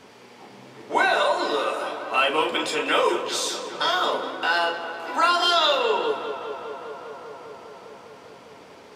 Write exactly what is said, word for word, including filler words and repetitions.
Well, uh, I'm open to notes. Oh, uh, bravo!